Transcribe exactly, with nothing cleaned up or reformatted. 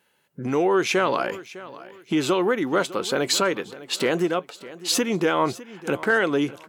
Nor shall I. He is already restless and excited, standing up, sitting down, and apparently